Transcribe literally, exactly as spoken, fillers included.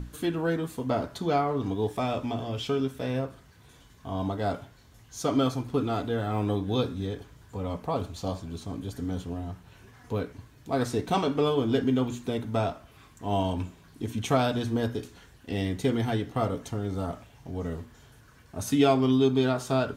refrigerator for about two hours. I'm gonna go fire up my uh, Shirley Fab. Um, I got something else I'm putting out there. I don't know what yet, but uh, probably some sausage or something just to mess around. But like I said, comment below and let me know what you think about um, if you try this method, and tell me how your product turns out or whatever. I'll see y'all in a little bit outside.